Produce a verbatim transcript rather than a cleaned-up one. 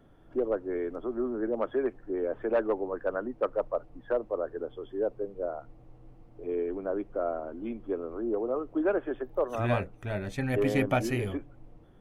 tierra que nosotros lo que queríamos hacer es que hacer algo como el canalito acá, parquizar para que la sociedad tenga eh, una vista limpia en el río, bueno, cuidar ese sector nada claro, más. Claro, hacer una especie eh, de paseo.